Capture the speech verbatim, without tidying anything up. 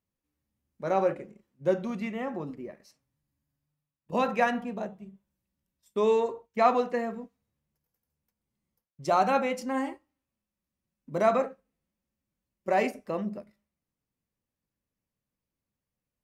बराबर के नहीं? दद्दू जी ने बोल दिया ऐसा, बहुत ज्ञान की बात थी। तो क्या बोलते हैं वो, ज्यादा बेचना है, बराबर प्राइस कम कर।